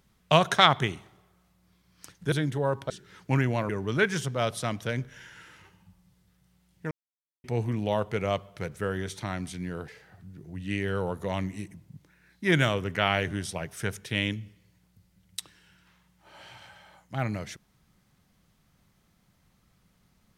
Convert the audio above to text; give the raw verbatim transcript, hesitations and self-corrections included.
a copy. This is to our when we want to be religious about something. You're like people who LARP it up at various times in your year or gone. You know, the guy who's like fifteen. I don't know.